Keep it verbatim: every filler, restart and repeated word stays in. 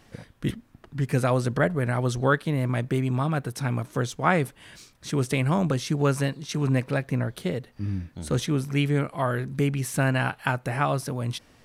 Be- because I was a breadwinner. I was working, and my baby mom at the time, my first wife, she was staying home, but she wasn't, she was neglecting our kid. Mm-hmm. So she was leaving our baby son out at the house. And when she,